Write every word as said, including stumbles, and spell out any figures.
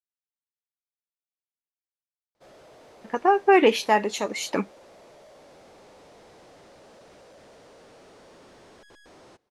Kadar böyle işlerde çalıştım.